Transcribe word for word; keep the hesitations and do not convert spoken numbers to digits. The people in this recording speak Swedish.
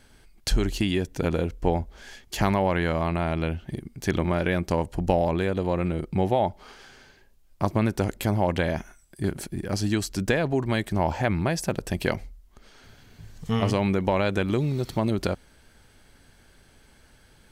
Turkiet eller på Kanarieöarna eller till och med rent av på Bali eller vad det nu må vara. Att man inte kan ha det, alltså just det borde man ju kunna ha hemma istället, tänker jag. Mm. Alltså om det bara är det lugnet man är ute.